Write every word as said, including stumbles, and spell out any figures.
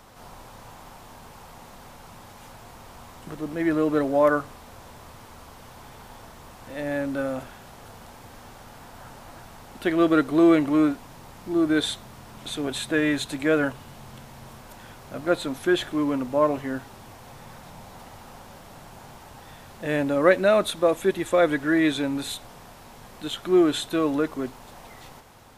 with maybe a little bit of water, and uh, take a little bit of glue and glue glue this so it stays together. I've got some fish glue in the bottle here, and uh, right now it's about fifty-five degrees, and this this glue is still liquid.